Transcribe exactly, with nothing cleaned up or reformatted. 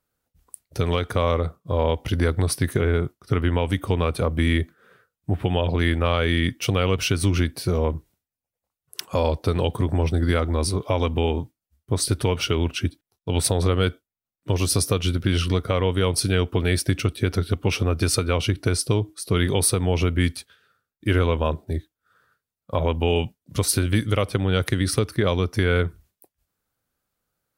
ten lekár pri diagnostike, ktorý by mal vykonať, aby mu pomáhali naj, čo najlepšie zúžiť ten okruh možných diagnóz, alebo proste to lepšie určiť. Lebo samozrejme môže sa stať, že ty prídeš k lekárovi a on si nie je úplne istý, čo tie, tak ťa pošle na desať ďalších testov, z ktorých osem môže byť irelevantných. Alebo proste vrátia mu nejaké výsledky, ale tie